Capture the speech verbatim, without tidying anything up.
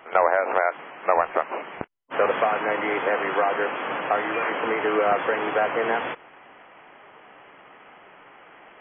No hazmat, no info. Delta five ninety-eight Heavy, roger. Are you ready for me to uh, bring you back in now?